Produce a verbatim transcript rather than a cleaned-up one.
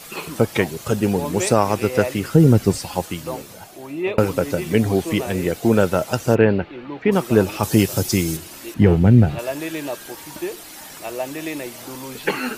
فكي يقدم المساعدة في خيمة الصحفيين، رغبة منه في أن يكون ذا أثر في نقل الحقيقة يوما ما.